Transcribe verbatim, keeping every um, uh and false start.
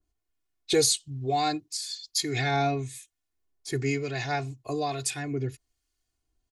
just want to have to be able to have a lot of time with their